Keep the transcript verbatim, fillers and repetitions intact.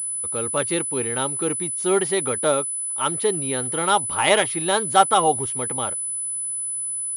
प्रकल्पाचेर परिणाम करपी चडशे घटक आमच्या नियंत्रणाभायर आशिल्ल्यान जाता हो घुसमटमार.